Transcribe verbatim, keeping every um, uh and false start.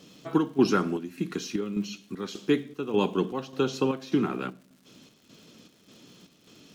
Proposar modificacions respecte de la proposta seleccionada.